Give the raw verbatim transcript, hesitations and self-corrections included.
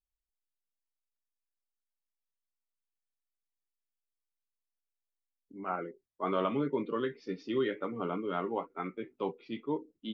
Vale, cuando hablamos de control excesivo ya estamos hablando de algo bastante tóxico